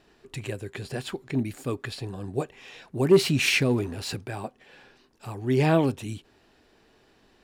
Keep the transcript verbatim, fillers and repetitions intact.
together, because that's what we're going to be focusing on. What what is he showing us about uh, reality